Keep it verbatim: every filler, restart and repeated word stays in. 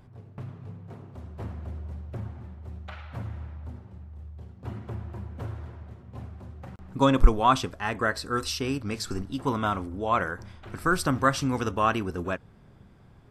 I'm going to put a wash of Agrax Earthshade mixed with an equal amount of water, but first I'm brushing over the body with a wet